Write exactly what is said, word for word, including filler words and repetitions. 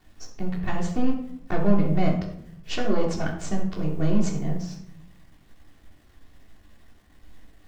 Incapacity? I won't admit. Surely it's not simply laziness.